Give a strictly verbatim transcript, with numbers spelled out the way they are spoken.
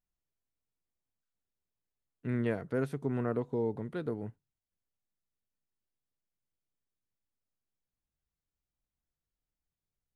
Mm, ya, pero eso es como un arrojo completo, pues.